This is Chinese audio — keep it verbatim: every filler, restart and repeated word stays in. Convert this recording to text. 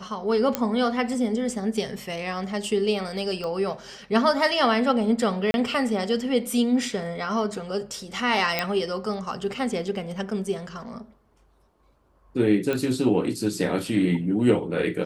好，我一个朋友他之前就是想减肥，然后他去练了那个游泳，然后他练完之后感觉整个人看起来就特别精神，然后整个体态啊然后也都更好，就看起来就感觉他更健康了。对，这就是我一直想要去游泳的一个